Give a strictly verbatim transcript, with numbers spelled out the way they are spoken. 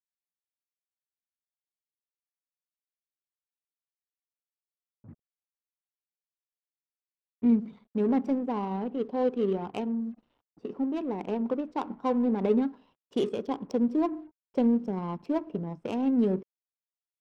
Ừm, nếu mà chân giò ấy thì thôi thì, ờ, em chị không biết là em có biết chọn không, nhưng mà đây nhá, chị sẽ chọn chân trước, chân giò trước thì nó sẽ nhiều